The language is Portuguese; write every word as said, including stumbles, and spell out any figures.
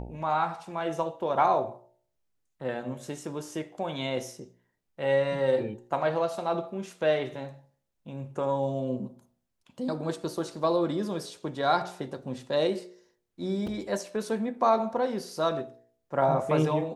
uma arte mais autoral, é, não sei se você conhece, é, tá mais relacionado com os pés, né? Então, tem algumas pessoas que valorizam esse tipo de arte feita com os pés e essas pessoas me pagam para isso, sabe? Para fazer um,